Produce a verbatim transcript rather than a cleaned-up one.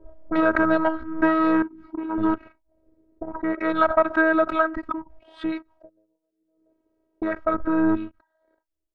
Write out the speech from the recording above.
Ya tenemos de en la parte del Atlántico, sí, y es parte del